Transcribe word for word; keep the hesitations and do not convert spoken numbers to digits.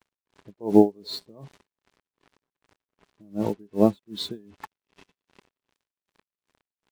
above all this stuff. And that will be the last we see.